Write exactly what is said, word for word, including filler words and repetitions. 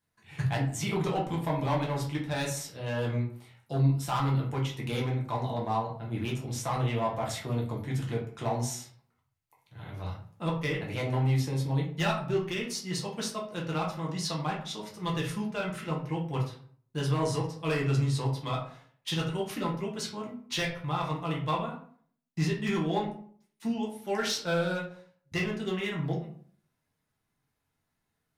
En zie ook de oproep van Bram in ons clubhuis um, om samen een potje te gamen. Kan allemaal. En wie weet ontstaan er hier wel een paar schone computerclub clans. Voilà. Oké. Okay. En jij non-nieuws sinds, Molly? Ja, Bill Gates die is opgestapt uit de raad van dienst van Microsoft omdat hij fulltime filantroop wordt. Dat is wel zot. Allee, dat is niet zot, maar als je dat er ook filantroop is geworden, Jack Ma van Alibaba, die zit nu gewoon full force uh, dingen te doneren, motten.